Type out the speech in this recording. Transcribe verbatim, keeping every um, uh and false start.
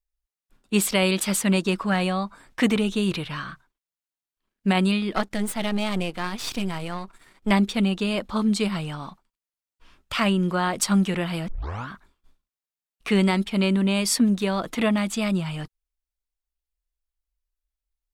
이스라엘 자손에게 고하여 그들에게 이르라. 만일 어떤 사람의 아내가 실행하여 남편에게 범죄하여 타인과 정교를 하였다. 그 남편의 눈에 숨겨 드러나지 아니하였다.